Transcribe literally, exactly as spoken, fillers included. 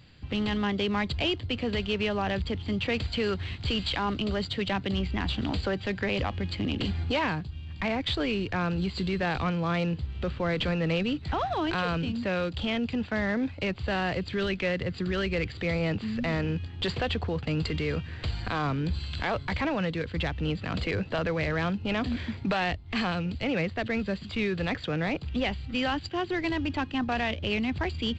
On Monday, March eighth, because they give you a lot of tips and tricks to teach um, English to Japanese nationals. So it's a great opportunity. Yeah. I actually um, used to do that online before I joined the Navy. Oh, interesting. Um, so can confirm it's uh, it's really good. It's a really good experience mm-hmm. and just such a cool thing to do. Um, I, I kind of want to do it for Japanese now, too, the other way around, you know? Mm-hmm. But um, anyways, that brings us to the next one, right? Yes. The last class we're going to be talking about at A N F R C